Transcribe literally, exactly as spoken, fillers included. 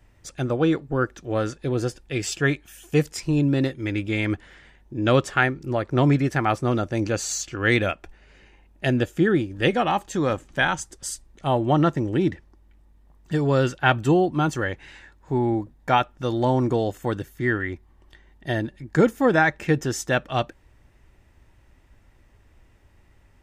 And the way it worked was it was just a straight fifteen minute mini game. No time, like no media timeouts, no nothing, just straight up. And the Fury, they got off to a fast uh, one nothing lead. It was Abdul Mansouri who got the lone goal for the Fury. And good for that kid to step up